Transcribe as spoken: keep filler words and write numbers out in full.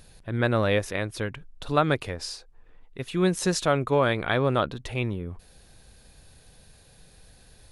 And Menelaus answered, Telemachus, if you insist on going, I will not detain you.